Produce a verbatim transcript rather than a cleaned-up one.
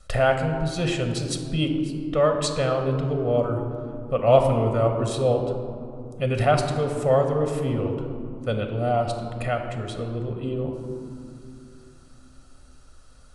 Tacking positions, its beak darts down into the water, but often without result, and it has to go farther afield. Then at last it captures a little eel.